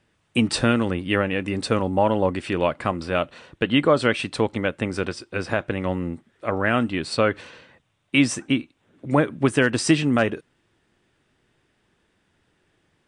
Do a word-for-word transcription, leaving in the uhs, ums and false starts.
internally, your own, the internal monologue, if you like, comes out. But you guys are actually talking about things that is, is happening on around you. So is it, was there a decision made